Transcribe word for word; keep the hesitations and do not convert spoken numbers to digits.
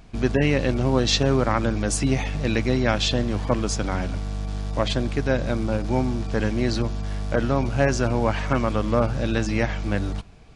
بداية ان هو يشاور على المسيح اللي جاي عشان يخلص العالم. وعشان كده اما جم تلاميذه قال لهم هذا هو حمل الله الذي يحمل